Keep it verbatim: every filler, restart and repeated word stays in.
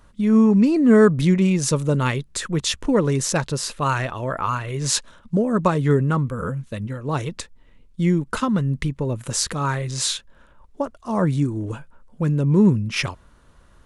You meaner beauties of the night, which poorly satisfy our eyes, more by your number than your light, you common people of the skies, what are you when the moon shall